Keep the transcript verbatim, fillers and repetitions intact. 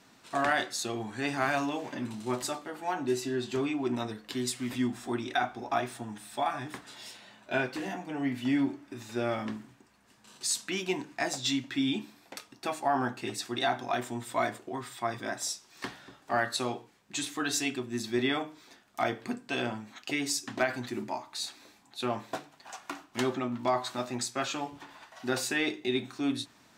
Alright, so hey, hi, hello, and what's up everyone? This here is Joey with another case review for the Apple iPhone five. Uh, today I'm going to review the Spigen S G P Tough Armor case for the Apple iPhone five or five S. Alright, so just for the sake of this video, I put the case back into the box. So when you open up the box, nothing special. It does say it includes